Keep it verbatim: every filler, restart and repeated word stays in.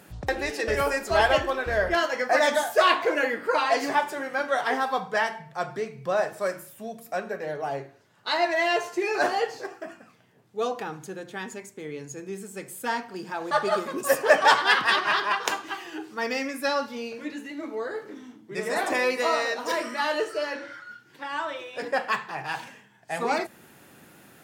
That bitch and it sits right up under there. Yeah, like a fucking sock coming out of your crotch. And you have to remember, I have a back, a big butt, so it swoops under there like. I have an ass too, bitch. Welcome to the trans experience, and this is exactly how it begins. My name is L G. Wait, does it even work? This yeah. is Tayden. Oh, hi, Madison. Callie. And so we. I-